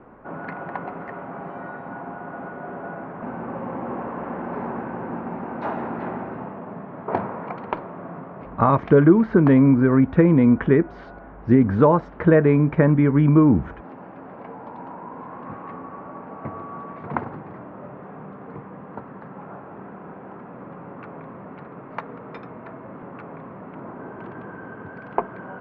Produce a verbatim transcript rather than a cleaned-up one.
After loosening the retaining clips, the exhaust cladding can be removed.